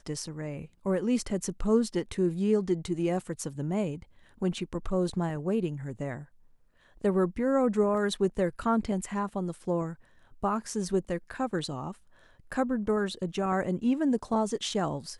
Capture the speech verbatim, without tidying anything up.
disarray, or at least had supposed it to have yielded to the efforts of the maid when she proposed my awaiting her there. There were bureau drawers with their contents half on the floor, boxes with their covers off, cupboard doors ajar, and even the closet shelves,